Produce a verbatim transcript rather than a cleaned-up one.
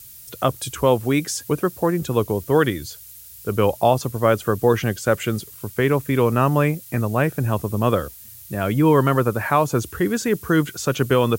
up to twelve weeks with reporting to local authorities. The bill also provides for abortion exceptions for fatal fetal anomaly and the life and health of the mother. Now, you will remember that the House has previously approved such a bill in the